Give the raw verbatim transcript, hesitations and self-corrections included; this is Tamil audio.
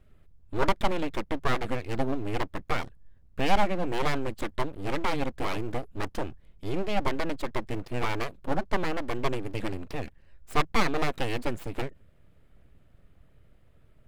ஒடுக்குநிலை கட்டுப்பாடுகள் எதுவும் மீறப்பட்டால் பேரழிவு மேலாண்மை சட்டம் இரண்டாயிரத்து ஐந்து மற்றும் இந்திய தண்டனை சட்டத்தின் கீழான பொருத்தமான தண்டனை விதிகளின் கீழ் சட்ட அமலாக்க ஏஜென்சிகள்